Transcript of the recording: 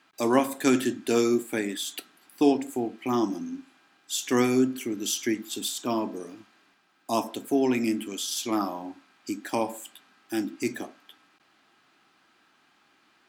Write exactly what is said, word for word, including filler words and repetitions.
A rough-coated, dough-faced, thoughtful ploughman strode through the streets of Scarborough. After falling into a slough, he coughed and hiccuped.